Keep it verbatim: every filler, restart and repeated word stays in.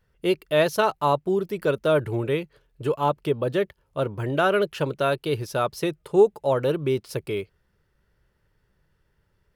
एक ऐसा आपूर्तिकर्ता ढूंढें, जो आपके बजट, और भंडारण क्षमता के हिसाब से थोक ऑर्डर बेच सके.